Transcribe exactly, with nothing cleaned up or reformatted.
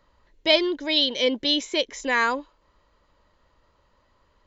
Ben Green in B six now.